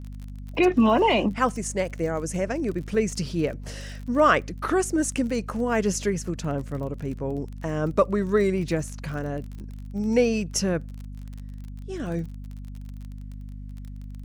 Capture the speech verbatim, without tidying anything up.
Good morning. Healthy snack there I was having, you'll be pleased to hear. Right, Christmas can be quite a stressful time for a lot of people, um, but we really just kind of need to, you know,